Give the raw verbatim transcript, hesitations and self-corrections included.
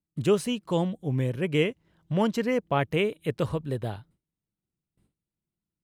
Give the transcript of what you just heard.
ᱡᱳᱥᱤ ᱠᱚᱢ ᱩᱢᱮᱨ ᱨᱮᱜᱮ ᱢᱚᱧᱪᱚ ᱨᱮ ᱯᱟᱴᱷ ᱮ ᱮᱛᱚᱦᱚᱵ ᱞᱮᱫᱟ ᱾